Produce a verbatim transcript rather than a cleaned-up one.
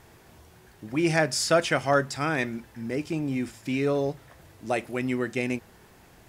we had such a hard time making you feel like when you were gaining